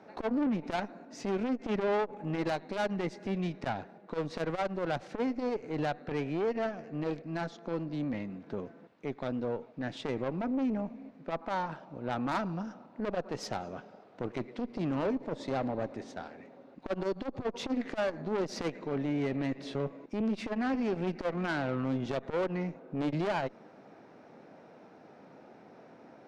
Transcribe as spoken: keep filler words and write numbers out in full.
comunità si ritirò nella clandestinità, conservando la fede e la preghiera nel nascondimento. E quando nasceva un bambino, il papà o la mamma lo battezzava, perché tutti noi possiamo battezzare. Quando dopo circa due secoli e mezzo i missionari ritornarono in Giappone, migliaia